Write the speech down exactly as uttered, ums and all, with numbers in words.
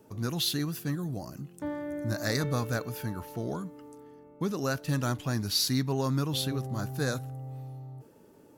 middle C with finger one, and the A above that with finger four. With the left hand, I'm playing the C below middle C with my fifth,